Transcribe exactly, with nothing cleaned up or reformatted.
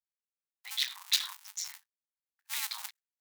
非常常见。那个东西